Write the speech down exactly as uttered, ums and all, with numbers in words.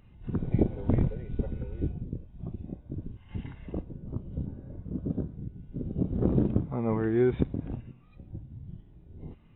I don't know where he is.